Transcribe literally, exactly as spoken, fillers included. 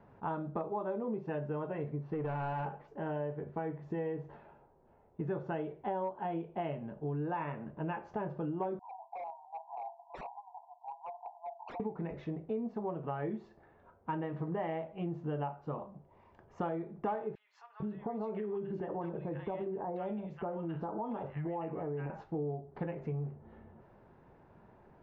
Um, but what they'll normally say to them, I don't know if you can see that, uh, if it focuses, is they'll say L A N or LAN, and that stands for local connection into one of those, and then from there into the laptop. So don't, if you sometimes, sometimes you will get one that says W A N, don't use that one, that's wide area, that's for connecting